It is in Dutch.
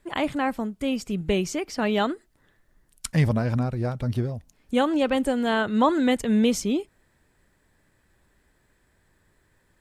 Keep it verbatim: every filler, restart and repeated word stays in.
Eigenaar van Tasty Basics. Hoi Jan. Een van de eigenaren, ja, dankjewel. Jan, jij bent een uh, man met een missie.